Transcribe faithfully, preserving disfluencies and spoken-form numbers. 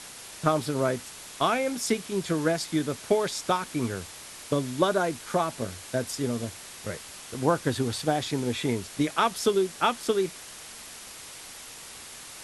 Thompson writes, I am seeking to rescue the poor stockinger, the Luddite cropper. That's, you know, the, right. the workers who are smashing the machines. The obsolete, obsolete